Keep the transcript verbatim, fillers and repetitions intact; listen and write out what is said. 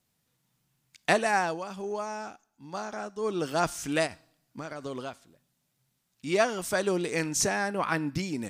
ألا وهو مرض الغفلة. مرض الغفلة، يغفل الإنسان عن دينه.